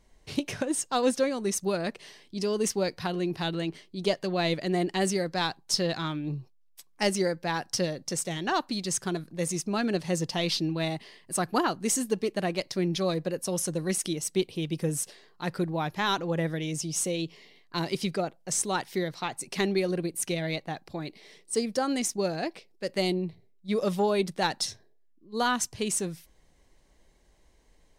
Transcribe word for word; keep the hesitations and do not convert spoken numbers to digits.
because I was doing all this work. You do all this work, paddling, paddling, you get the wave. And then as you're about to, um, as you're about to, to stand up, you just kind of, there's this moment of hesitation where it's like, wow, this is the bit that I get to enjoy, but it's also the riskiest bit here because I could wipe out or whatever it is you see. Uh, if you've got a slight fear of heights, it can be a little bit scary at that point. So you've done this work, but then you avoid that last piece of